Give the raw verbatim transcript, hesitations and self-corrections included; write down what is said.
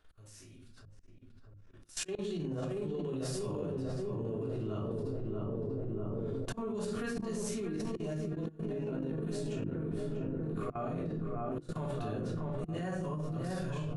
Strangely nothing nobody saw it, nobody loved, loved, loved. Tori was christened as seriously as he would have been under Christian roof. Cried, cried, was confident, in as orthodox fashion.